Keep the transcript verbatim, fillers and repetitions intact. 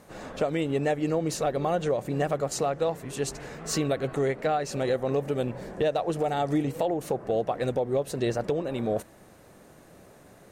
Do you know what I mean? You never, you normally slag a manager off. He never got slagged off. He just seemed like a great guy. Seemed like everyone loved him. And yeah, that was when I really followed football back in the Bobby Robson days. I don't anymore.